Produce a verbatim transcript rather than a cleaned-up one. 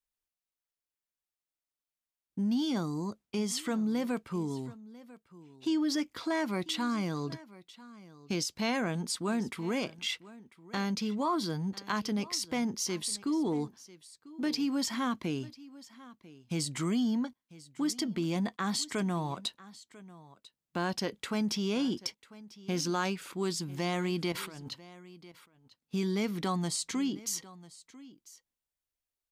Neil is from Liverpool. He was a clever child. His parents weren't rich, and he wasn't at an expensive school, but he was happy. His dream was to be an astronaut. But at twenty-eight, his life was very different. He lived on the streets.